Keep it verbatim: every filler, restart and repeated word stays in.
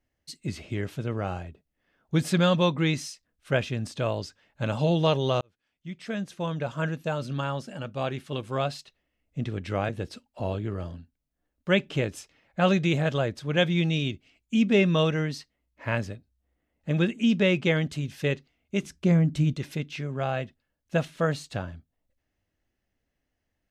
is here for the ride. With some elbow grease, fresh installs, and a whole lot of love, you transformed one hundred thousand miles and a body full of rust into a drive that's all your own. Brake kits, L E D headlights, whatever you need, eBay Motors has it. And with eBay Guaranteed Fit, it's guaranteed to fit your ride the first time.